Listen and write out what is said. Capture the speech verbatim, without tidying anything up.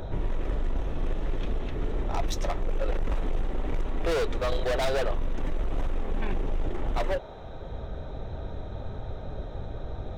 Abstrak bener. Tuh tukang buah naga loh. Hmm. Apa?